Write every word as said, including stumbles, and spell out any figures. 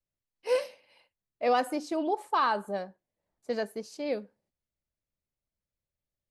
Eu assisti o Mufasa. Você já assistiu?